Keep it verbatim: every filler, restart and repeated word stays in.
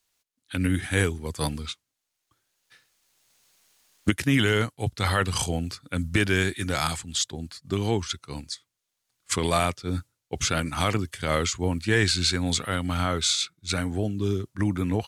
En nu heel wat anders. We knielen op de harde grond en bidden in de avondstond de rozenkrans. Verlaten op zijn harde kruis woont Jezus in ons arme huis. Zijn wonden bloeden nog